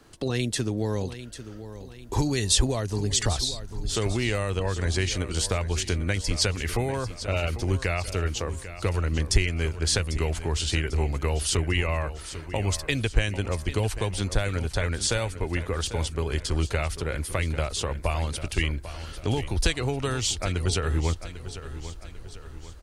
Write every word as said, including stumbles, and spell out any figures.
Explain to the world who is, who are the Links Trust. So we are the organisation that was established in nineteen seventy-four um, to look after and sort of govern and maintain the, the seven golf courses here at the Home of Golf. So we are almost independent of the golf clubs in town and the town itself, but we've got a responsibility to look after it and find that sort of balance between the local ticket holders and the visitor who wants.